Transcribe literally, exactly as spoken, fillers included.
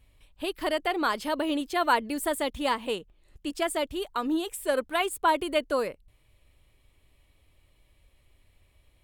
हे खरंतर माझ्या बहिणीच्या वाढदिवसासाठी आहे. तिच्यासाठी आम्ही एक सरप्राईज पार्टी देतोय.